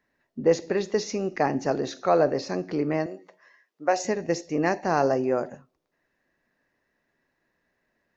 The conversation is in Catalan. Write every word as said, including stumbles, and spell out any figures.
Després de cinc anys a l'escola de Sant Climent, va ser destinat a Alaior.